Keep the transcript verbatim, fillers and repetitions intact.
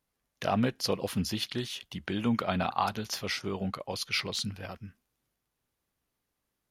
Damit soll offensichtlich die Bildung einer Adelsverschwörung ausgeschlossen werden.